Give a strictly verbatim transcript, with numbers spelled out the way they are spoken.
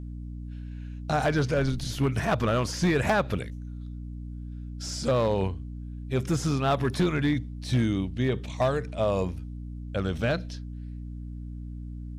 I, I just, I just, just wouldn't happen. I don't see it happening. So, if this is an opportunity to be a part of an event